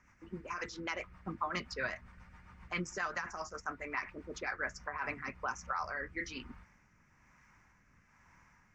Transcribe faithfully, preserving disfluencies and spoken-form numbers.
can have a genetic component to it. And so that's also something that can put you at risk for having high cholesterol or your genes.